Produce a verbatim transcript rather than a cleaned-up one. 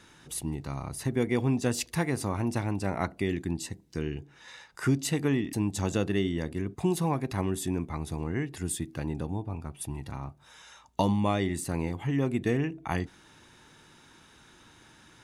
새벽에 혼자 식탁에서 한 장 한 장 아껴 읽은 책들, 그 책을 쓴 저자들의 이야기를 풍성하게 담을 수 있는 방송을 들을 수 있다니 너무 반갑습니다. 엄마의 일상에 활력이 될 알